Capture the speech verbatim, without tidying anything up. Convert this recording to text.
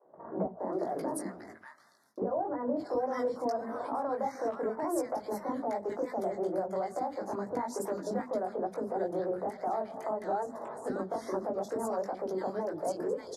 az emberbe. Jó, már mikor, amikor arról beszélek, hogy a felnőtteknek nem teheti kötelezővé a oltást, amit látszik, hogy gyakorlatilag kötelezővé tette azzal, hogy a testvérek nem oltakozik, az nem egyszerű.